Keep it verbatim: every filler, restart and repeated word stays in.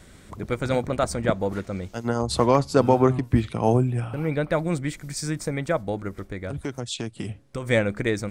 Depois fazer uma plantação de abóbora também. Ah, não, só gosto de abóbora que pisca, olha. Se eu não me engano, tem alguns bichos que precisam de semente de abóbora pra pegar. Olha o que eu achei aqui. Tô vendo, Cres.